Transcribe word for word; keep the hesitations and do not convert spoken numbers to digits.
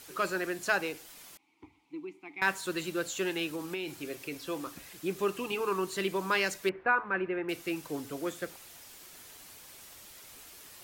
cosa ne pensate di questa cazzo di situazione nei commenti, perché insomma gli infortuni uno non se li può mai aspettare, ma li deve mettere in conto. Questo è